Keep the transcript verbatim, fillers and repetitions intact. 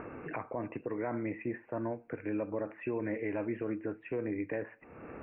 A quanti programmi esistano per l'elaborazione e la visualizzazione di testi